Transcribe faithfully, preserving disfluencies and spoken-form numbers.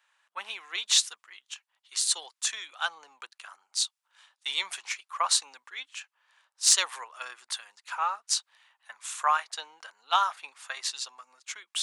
When he reached the bridge, he saw two unlimbered guns, the infantry crossing the bridge, several overturned carts, and frightened and laughing faces among the troops.